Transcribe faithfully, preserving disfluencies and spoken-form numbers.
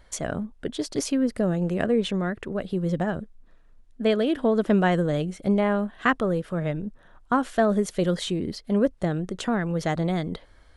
So, but just as he was going, the others remarked what he was about. They laid hold of him by the legs, and now, happily for him, off fell his fatal shoes, and with them the charm was at an end.